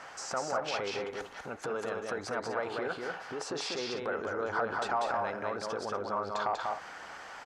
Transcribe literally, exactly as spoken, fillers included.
somewhat shaded. I'm going to fill it in. For example, right here, this is shaded, but it was really hard to tell, and I noticed it when it was on top.